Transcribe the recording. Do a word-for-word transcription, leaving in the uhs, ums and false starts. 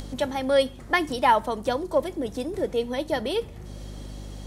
hai nghìn không trăm hai mươi, Ban chỉ đạo phòng chống Covid mười chín Thừa Thiên Huế cho biết,